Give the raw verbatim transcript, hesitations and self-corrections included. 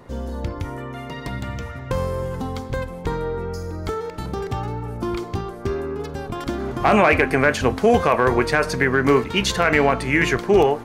Unlike a conventional pool cover, which has to be removed each time you want to use your pool,